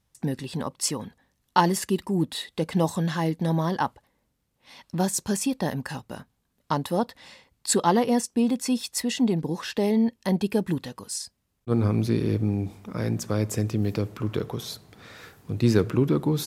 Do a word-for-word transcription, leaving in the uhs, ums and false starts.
möglichen Option. Alles geht gut, der Knochen heilt normal ab. Was passiert da im Körper? Antwort: Zuallererst bildet sich zwischen den Bruchstellen ein dicker Bluterguss. Dann haben Sie eben ein, zwei Zentimeter Bluterguss. Und dieser Bluterguss,